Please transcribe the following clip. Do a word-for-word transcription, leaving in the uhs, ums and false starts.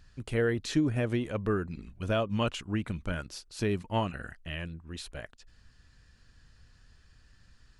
carry too heavy a burden without much recompense save honor and respect.